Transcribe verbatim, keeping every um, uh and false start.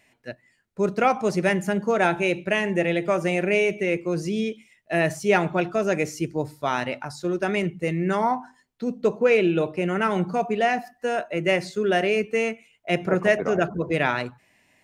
Purtroppo si pensa ancora che prendere le cose in rete così eh, sia un qualcosa che si può fare. Assolutamente no. Tutto quello che non ha un copyleft ed è sulla rete è protetto da copyright.